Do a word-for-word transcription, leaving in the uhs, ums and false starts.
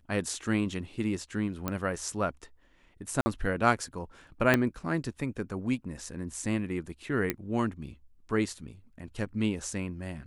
I had strange and hideous dreams whenever I slept. It sounds paradoxical, but I am inclined to think that the weakness and insanity of the curate warned me, braced me, and kept me a sane man.